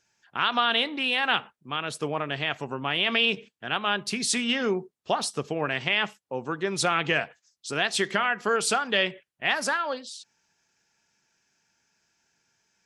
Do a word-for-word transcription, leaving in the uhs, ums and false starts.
I'm on Indiana minus the one and a half over Miami, and I'm on T C U plus the four and a half over Gonzaga. So that's your card for a Sunday. As always,